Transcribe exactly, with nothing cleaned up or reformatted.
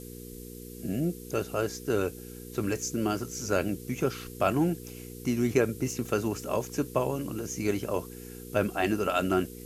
Mhm, das heißt, äh, zum letzten Mal sozusagen Bücherspannung, die du hier ein bisschen versuchst aufzubauen und das sicherlich auch beim einen oder anderen